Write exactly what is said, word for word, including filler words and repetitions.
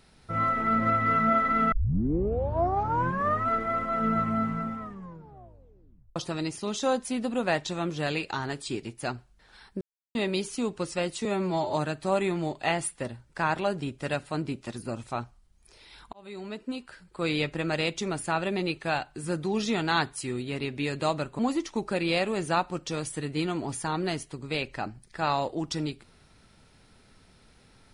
Poštovani slušalci, dobroveče vam želi Ana Ćirica. Današnju emisiju posvećujemo oratorijumu Ester Karla Dietera von Dittersdorfa. Ovaj umetnik, koji je prema rečima savremenika zadužio naciju jer je bio dobar, muzičku karijeru je započeo sredinom osamnaestog veka kao učenik